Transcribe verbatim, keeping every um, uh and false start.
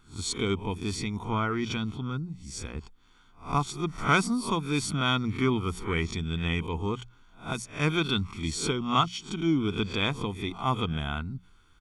"The scope of this inquiry, gentlemen," he said, "after the presence of this man Gilverthwaite in the neighbourhood has evidently so much to do with the death of the other man,